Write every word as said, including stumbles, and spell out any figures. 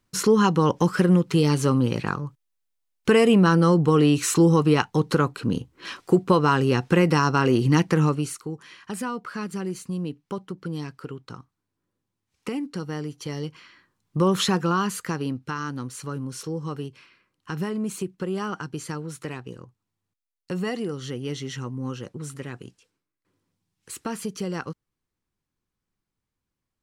sluha bol ochrnutý a zomieral. Pre Rimanov boli ich sluhovia otrokmi, kupovali a predávali ich na trhovisku a zaobchádzali s nimi potupne a kruto. Tento veliteľ bol však láskavým pánom svojmu sluhovi a veľmi si prial, aby sa uzdravil. Veril, že Ježiš ho môže uzdraviť. Spasiteľa